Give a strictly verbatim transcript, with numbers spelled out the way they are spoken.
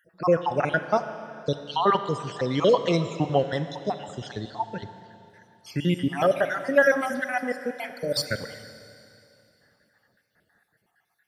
Pero no alerta de todo lo que sucedió en su momento cuando sucedió, güey. Sí, no, pero no tiene nada más grande que otra cosa, güey.